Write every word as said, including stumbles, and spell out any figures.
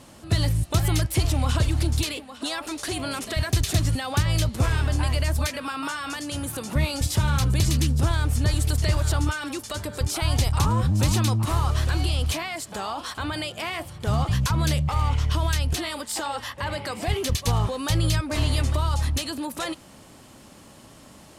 Want some attention with her, you can get it. Yeah, I'm from Cleveland, I'm straight out the trenches. Now I ain't LeBron, but nigga, that's word to my mom. I need me some rings, charms, bitches be bums. Know you still stay with your mom, you fucking for change and all. Bitch, I'm appalled, I'm getting cash, dawg. I'm on they ass, dawg. I want they all. Ho, I ain't playing with y'all. I wake up ready to ball. With money, I'm really involved. Niggas move funny.